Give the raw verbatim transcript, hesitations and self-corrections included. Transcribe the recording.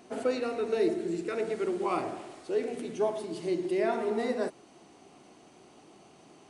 Feet underneath, because he's going to give it away. So even if he drops his head down in there, that's